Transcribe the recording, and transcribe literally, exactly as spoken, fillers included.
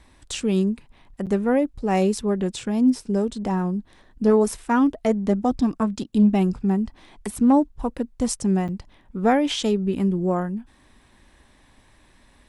shrink. At the very place where the train slowed down, there was found at the bottom of the embankment a small pocket testament, very shabby and worn.